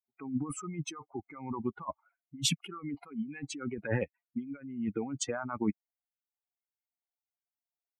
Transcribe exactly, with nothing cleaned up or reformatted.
동부 수미 지역 국경으로부터 이십 킬로미터 이내 지역에 대해 민간인 이동을 제한하고 있다.